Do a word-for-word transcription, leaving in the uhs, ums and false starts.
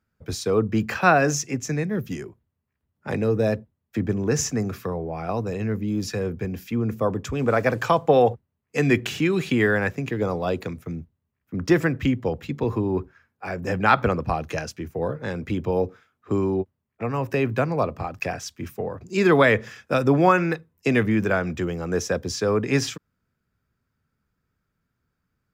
episode because it's an interview. I know that if you've been listening for a while, that interviews have been few and far between, but I got a couple in the queue here, and I think you're going to like them from, from different people, people who have not been on the podcast before, and people who I don't know if they've done a lot of podcasts before. Either way, uh, the one interview that I'm doing on this episode is from